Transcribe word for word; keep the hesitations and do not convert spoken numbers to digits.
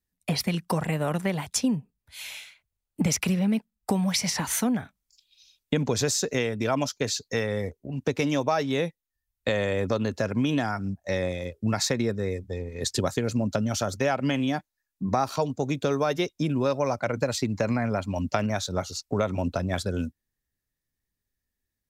es del corredor de Lachín. Descríbeme cómo es esa zona. Bien, pues es, eh, digamos que es eh, un pequeño valle eh, donde terminan eh, una serie de, de estribaciones montañosas de Armenia, baja un poquito el valle y luego la carretera se interna en las montañas, en las oscuras montañas del...